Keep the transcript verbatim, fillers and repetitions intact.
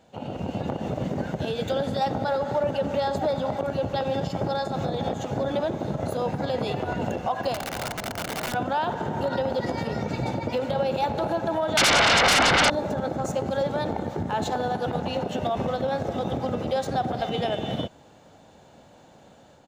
এই যে চলে এসেছে একবার উপরের গেমটি আসবে, এই যে উপরের গেমটা আমি ইনস্টল করা আছে, আপনারা ইনস্টল করে নেবেন। সো প্লে দিই, ওকে আমরা গেমটার ভিতরে ঢুকি। গেমটা ভাই এত খেলতে মজা, সাবস্ক্রাইব করে দেবেন আর সাথে থাকা নোটিফিকেশন অন করে দেবেন, নতুন কোনো ভিডিও আসলে আপনারা পেয়ে যাবেন।